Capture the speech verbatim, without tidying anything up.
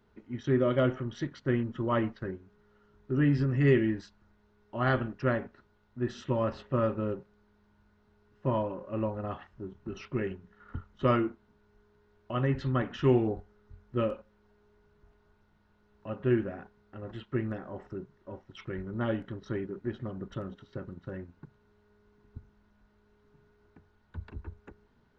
you see that I go from sixteen to eighteen. The reason here is I haven't dragged this slice further far along enough the, the screen, so I need to make sure that I do that, and I just bring that off the off the screen, and now you can see that this number turns to seventeen.